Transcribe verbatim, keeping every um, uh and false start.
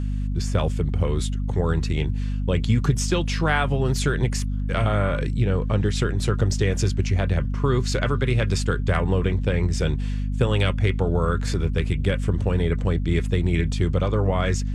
self-imposed quarantine. Like, you could still travel in certain, uh, you know, under certain circumstances, but you had to have proof. So everybody had to start downloading things and filling out paperwork so that they could get from point A to point B if they needed to. But otherwise,